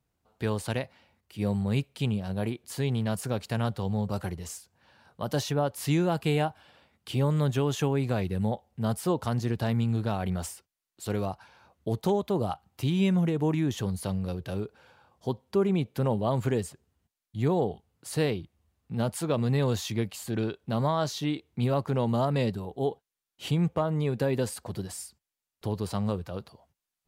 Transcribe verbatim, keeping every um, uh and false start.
表され、気温も一気に上がり、ついに夏が来たなと思うばかりです。私は梅雨明けや気温の上昇以外でも夏を感じるタイミングがあります。それは弟が ティーエム レボリューションさんが歌うホットリミットのワンフレーズ、よう、せい、夏が胸を刺激する生足魅惑のマーメイドを頻繁に歌い出すことです。弟さんが歌うと。